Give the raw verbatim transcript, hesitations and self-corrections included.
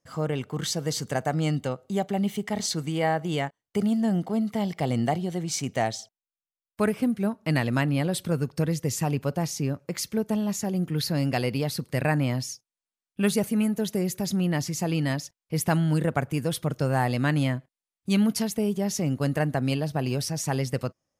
mejor el curso de su tratamiento y a planificar su día a día teniendo en cuenta el calendario de visitas. Por ejemplo, en Alemania los productores de sal y potasio explotan la sal incluso en galerías subterráneas. Los yacimientos de estas minas y salinas están muy repartidos por toda Alemania, y en muchas de ellas se encuentran también las valiosas sales de potasio.